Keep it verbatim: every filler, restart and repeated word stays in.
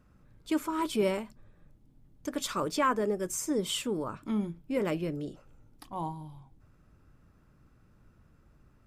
就发觉这个吵架的那个次数啊，嗯，越来越密。哦，